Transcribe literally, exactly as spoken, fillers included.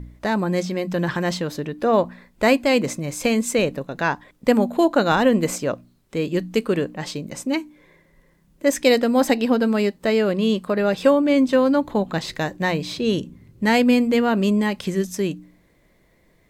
たマネジメントの話をすると、大体ですね、先生とかが、でも効果があるんですよって言ってくるらしいんですね。ですけれども、先ほども言ったように、これは表面上の効果しかないし、内面ではみんな傷ついて、